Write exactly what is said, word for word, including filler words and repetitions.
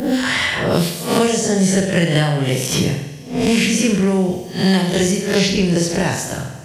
fără să ni se predea o lecție. Pur și simplu ne-am trezit că știm despre asta.